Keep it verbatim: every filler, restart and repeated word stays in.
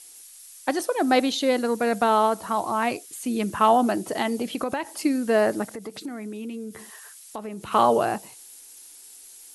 I just want to maybe share a little bit about how I see empowerment. And if you go back to the like the dictionary meaning of empower,